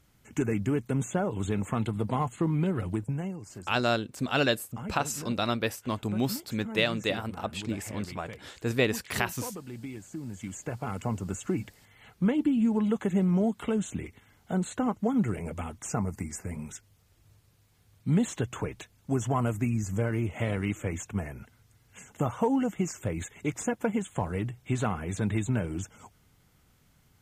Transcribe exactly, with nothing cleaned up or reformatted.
Do they do it themselves in front of the bathroom mirror with nail scissors? Aller, zum allerletzten Pass und dann am besten noch, du musst mit der und der Hand abschließen und so weiter. Das wäre das Krasseste. Maybe you will look at him more closely and start wondering about some of these things. Mister Twit was one of these very hairy-faced men. The whole of his face, except for his forehead, his eyes and his nose,